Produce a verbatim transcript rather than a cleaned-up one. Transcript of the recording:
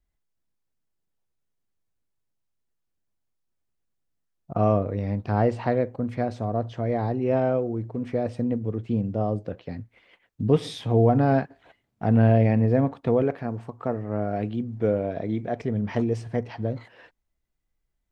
اه يعني انت عايز حاجة تكون فيها سعرات شوية عالية ويكون فيها سن بروتين، ده قصدك يعني؟ بص هو انا انا يعني زي ما كنت بقول لك، انا بفكر اجيب اجيب اكل من المحل اللي لسه فاتح ده.